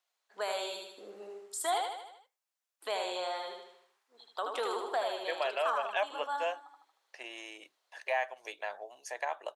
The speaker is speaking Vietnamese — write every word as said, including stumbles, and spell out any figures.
về sếp, về tổ trưởng, về nhưng mà nó áp lực á thì thật ra công việc nào cũng sẽ có áp lực,